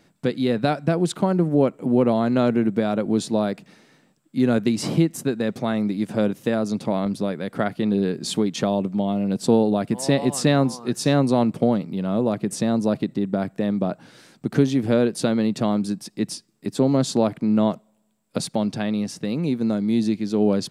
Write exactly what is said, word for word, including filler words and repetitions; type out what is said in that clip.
But yeah, that that was kind of what what I noted about it was like, you know, these hits that they're playing that you've heard a thousand times, like they crack into Sweet Child of Mine, and it's all like it oh, it sounds nice. it sounds on point, you know, like it sounds like it did back then, but because you've heard it so many times, it's it's it's almost like not a spontaneous thing, even though music is always